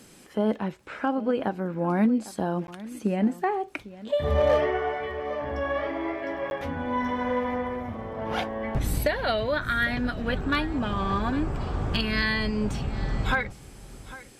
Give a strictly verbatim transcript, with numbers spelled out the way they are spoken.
fit I've probably ever worn, so see you in a sec. So I'm with my mom and part part